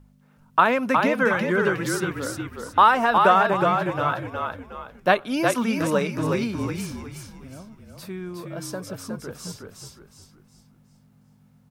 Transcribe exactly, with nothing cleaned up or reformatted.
I am the I giver, am the and you're the receiver. receiver. I have I God, have and God, you do not. not. That easily, that easily leads, leads you know, to, to a sense of hubris.